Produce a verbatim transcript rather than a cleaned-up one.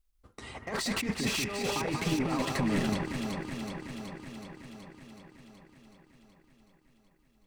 Execute the show I P route command.